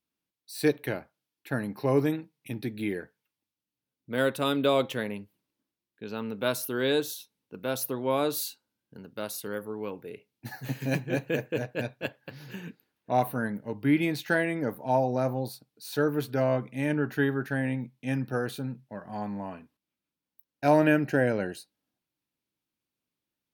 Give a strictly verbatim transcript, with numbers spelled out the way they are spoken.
Sitka, turning clothing into gear. Maritime dog training, because I'm the best there is, the best there was, and the best there ever will be. Offering obedience training of all levels, service dog and retriever training in person or online. L and M Trailers.